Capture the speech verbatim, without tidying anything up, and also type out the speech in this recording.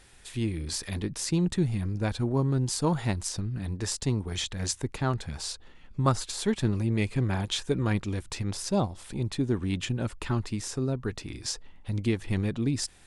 views, and it seemed to him that a woman so handsome and distinguished as the Countess must certainly make a match that might lift himself into the region of county celebrities, and give him at least